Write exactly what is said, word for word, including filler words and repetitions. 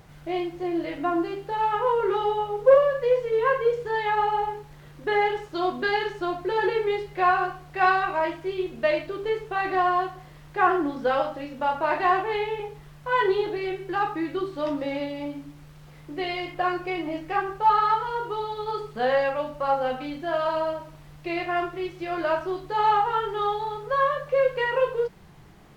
Înțelegam de taulo, bunde sia di săia, verso, verso, plăle mișcat, ca hai si, bei tu te spagat, ca nous autres va pagare, anirem la più du sommet. De tant que ne scampavos, ero pas avisat, que ramplicio la sotano, d'aquel que recus